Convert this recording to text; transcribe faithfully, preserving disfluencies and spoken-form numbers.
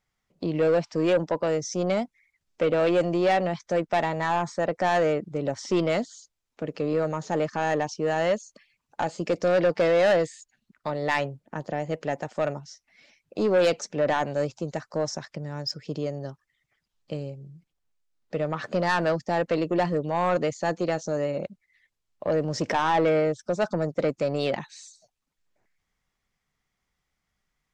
y luego estudié un poco de cine, pero hoy en día no estoy para nada cerca de, de los cines, porque vivo más alejada de las ciudades, así que todo lo que veo es online, a través de plataformas. Y voy explorando distintas cosas que me van sugiriendo. Eh, pero más que nada me gusta ver películas de humor, de sátiras o de, o de musicales, cosas como entretenidas.